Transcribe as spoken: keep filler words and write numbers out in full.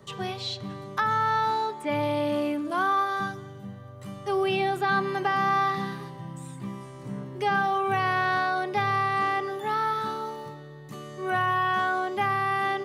Wish all day long. The wheels on the bus go round and round, round and